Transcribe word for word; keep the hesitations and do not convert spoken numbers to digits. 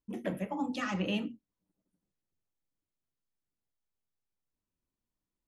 nhất định phải có con trai về em.